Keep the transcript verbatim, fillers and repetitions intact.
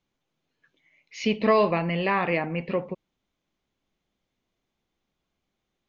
Si trova nell'area metropolitana